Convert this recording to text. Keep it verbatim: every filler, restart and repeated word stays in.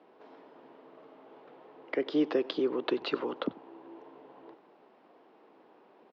Какие такие вот эти вот?